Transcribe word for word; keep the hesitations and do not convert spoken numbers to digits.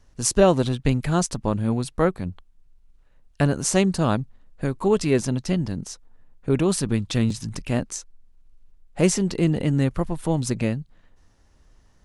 The spell that had been cast upon her was broken, and at the same time her courtiers and attendants, who had also been changed into cats, hastened in in their proper forms again,